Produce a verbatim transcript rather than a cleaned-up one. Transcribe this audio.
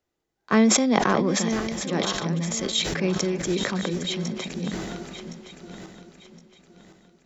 I understand that artworks are judged on message, creativity, composition, and technique.